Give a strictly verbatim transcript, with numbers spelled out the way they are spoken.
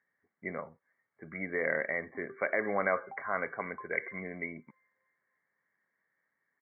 you know, to be there and to for everyone else to kind of come into that community.